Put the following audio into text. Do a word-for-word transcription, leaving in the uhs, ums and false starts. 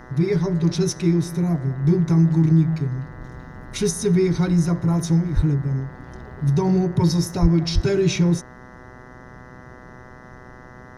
Wyjechał do czeskiej Ostrawy, był tam górnikiem. Wszyscy wyjechali za pracą i chlebem. W domu pozostały cztery siostry.